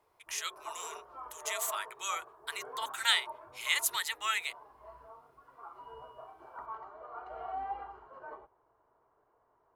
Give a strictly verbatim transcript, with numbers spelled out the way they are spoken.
शिक्षक म्हणून तुजें फाटबळ आनी तोखणाय हेच म्हाजें बळगें.